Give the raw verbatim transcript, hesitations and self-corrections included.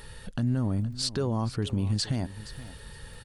and knowing still offers me his hand.